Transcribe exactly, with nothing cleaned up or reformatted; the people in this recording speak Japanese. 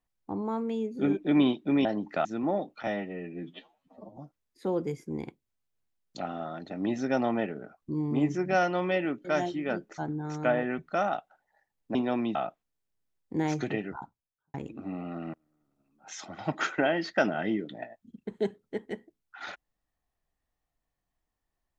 雨水。う海、海何か水も変えれるってこと？そうですね。ああ、じゃあ水が飲める。うん、水が飲めるか、火が使えるか、何の水が作れる。はい。うん。そのくらいしかないよね。